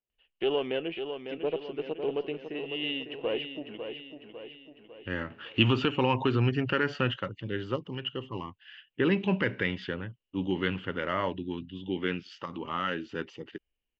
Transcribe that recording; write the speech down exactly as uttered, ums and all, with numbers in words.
Pelo menos Pelo menos cinquenta por cento dessa turma tem que ser de, de colégio público. É. E você falou uma coisa muito interessante, cara, que era exatamente o que eu ia falar. Pela incompetência, né, do governo federal, do go- dos governos estaduais, etc